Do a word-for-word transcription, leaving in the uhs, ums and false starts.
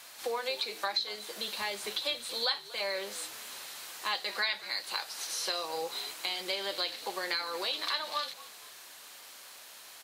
four new toothbrushes because the kids left theirs at their grandparents' house. So, and they live like over an hour away, and I don't want